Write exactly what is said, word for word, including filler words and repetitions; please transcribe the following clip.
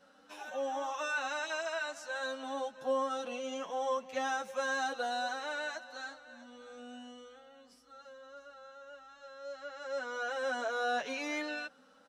وسنقرئك فلا تنسى